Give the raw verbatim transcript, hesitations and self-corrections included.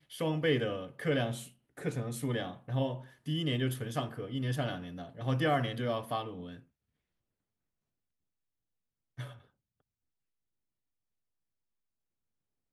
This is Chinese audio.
双倍的课量数课程的数量，然后第一年就纯上课，一年上两年的，然后第二年就要发论文。